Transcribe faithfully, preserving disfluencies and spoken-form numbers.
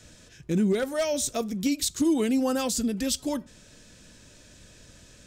And whoever else of the Geeks crew, or anyone else in the Discord,